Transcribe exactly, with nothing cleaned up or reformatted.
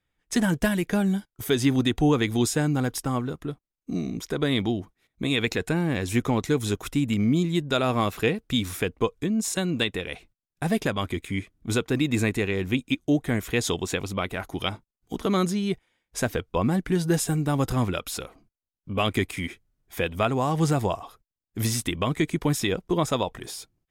Tu sais, dans le temps à l'école, là, vous faisiez vos dépôts avec vos scènes dans la petite enveloppe. Là. Hum, c'était bien beau. Mais avec le temps, à ce vieux compte-là vous a coûté des milliers de dollars en frais, puis vous ne faites pas une scène d'intérêt. Avec la Banque Q, vous obtenez des intérêts élevés et aucun frais sur vos services bancaires courants. Autrement dit, ça fait pas mal plus de scènes dans votre enveloppe, ça. Banque Q. Faites valoir vos avoirs. Visitez banque q point c a pour en savoir plus.